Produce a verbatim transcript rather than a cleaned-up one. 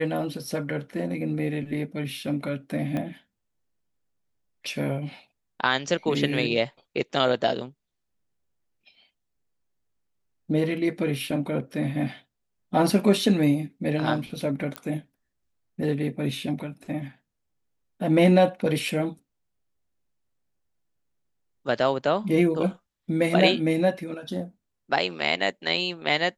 मेरे नाम से सब डरते हैं लेकिन मेरे लिए परिश्रम करते हैं। अच्छा। आंसर क्वेश्चन में ही ये है, इतना और बता दूं। मेरे लिए परिश्रम करते हैं, आंसर क्वेश्चन में ही है। मेरे हाँ। नाम से सब डरते हैं, मेरे लिए परिश्रम करते हैं। मेहनत, परिश्रम, बताओ बताओ। यही होगा। तो मेहनत, परी मेहनत ही होना चाहिए। भाई मेहनत नहीं, मेहनत